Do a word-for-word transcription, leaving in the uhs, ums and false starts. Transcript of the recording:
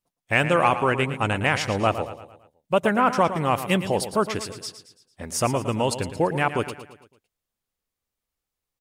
And they're operating on a national level. But they're not dropping off impulse purchases, and some of the most important applications.